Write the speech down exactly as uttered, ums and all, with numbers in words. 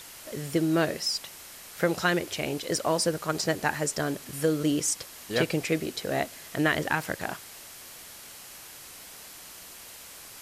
the most from climate change is also the continent that has done the least yeah. to contribute to it, and that is Africa.